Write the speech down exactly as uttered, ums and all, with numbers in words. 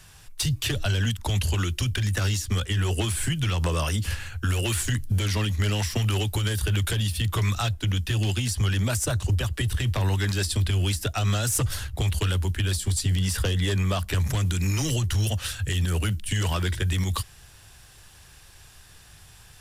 à la lutte contre le totalitarisme et le refus de leur barbarie. Le refus de Jean-Luc Mélenchon de reconnaître et de qualifier comme acte de terrorisme les massacres perpétrés par l'organisation terroriste Hamas contre la population civile israélienne marque un point de non-retour et une rupture avec la démocratie.